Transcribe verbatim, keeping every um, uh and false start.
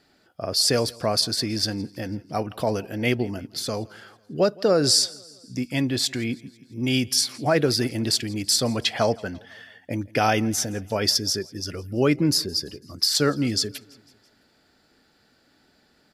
uh, sales processes and, and I would call it enablement. So what does the industry needs, why does the industry need so much help and, and guidance and advice? Is it, is it avoidance? Is it uncertainty? Is it